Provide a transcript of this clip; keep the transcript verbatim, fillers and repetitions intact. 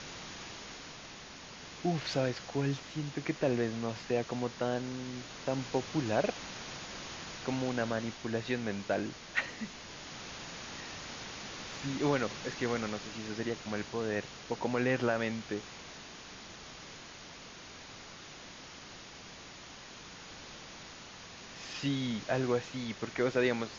Uf, ¿sabes cuál? Siento que tal vez no sea como tan, tan popular como una manipulación mental. Sí, bueno, es que bueno, no sé si eso sería como el poder o como leer la mente. Sí, algo así, porque, o sea, digamos,